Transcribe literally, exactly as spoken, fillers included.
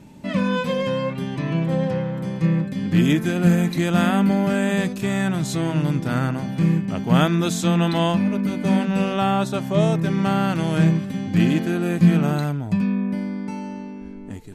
Ditele che l'amo e che non sono lontano, ma quando sono morto con la sua foto in mano, e ditele che l'amo